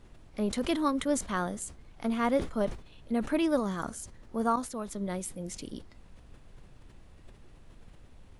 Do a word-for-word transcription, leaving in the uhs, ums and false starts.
and he took it home to his palace and had it put in a pretty little house with all sorts of nice things to eat.